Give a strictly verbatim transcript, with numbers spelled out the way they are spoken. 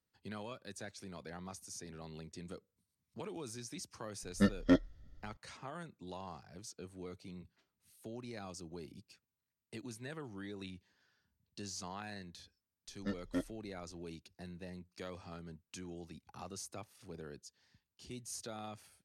You know what? It's actually not there. I must have seen it on LinkedIn. But what it was is this process that our current lives of working forty hours a week, it was never really designed to work forty hours a week and then go home and do all the other stuff, whether it's kids stuff,